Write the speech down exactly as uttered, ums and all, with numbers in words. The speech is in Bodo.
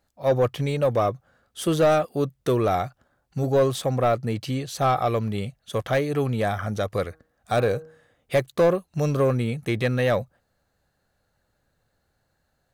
अवधनि नवाब शुजा-उद-दौला, मुगल सम्राट नैथि शाह आलमनि जथाय रौनिया हानजाफोर आरो हेक्टर मुनर'नि दैदेननायाव